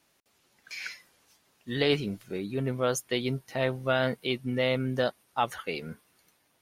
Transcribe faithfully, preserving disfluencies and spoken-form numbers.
Linghui University in Taiwan is named after him.